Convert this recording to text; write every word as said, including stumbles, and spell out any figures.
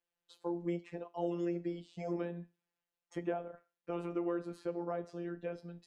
for we can only be human together. Those are the words of civil rights leader Desmond